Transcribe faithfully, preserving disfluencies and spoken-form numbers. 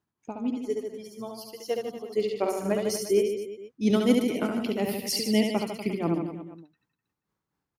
Parmi les établissements spécialement protégés par Sa Majesté, il en était un qu'elle affectionnait particulièrement.